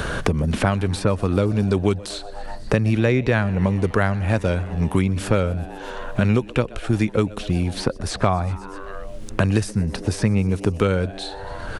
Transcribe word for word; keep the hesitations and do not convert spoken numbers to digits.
The man found himself alone in the woods. Then he lay down among the brown heather and green fern, and looked up through the oak leaves at the sky, and listened to the singing of the birds,